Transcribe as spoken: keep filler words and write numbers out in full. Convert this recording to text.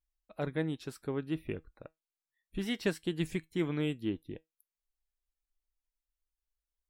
органического дефекта. Физически дефективные дети.